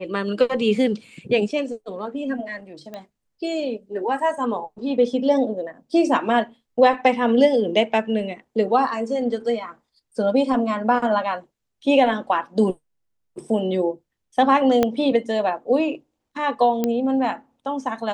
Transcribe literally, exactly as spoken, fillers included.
ตุมันมันก็ดีขึ้น อย่างเช่นสมมติว่าพี่ทำงานอยู่ใช่ไหมพี่หรือว่าถ้าสมองพี่ไปคิดเรื่องอื่นอ่ะพี่สามารถแวบไปทำเรื่องอื่นได้แป๊บหนึ่งอ่ะหรือว่าอันเช่นยกตัวอย่างสมมติว่าพี่ทำงานบ้านละกัน พี่กำลังกวาดดูดฝุ่นอยู่สักพักหนึ่งพี่ไปเจอแบบ อุ้ยผ้ากองนี้มันแบบต้องซักแล้ว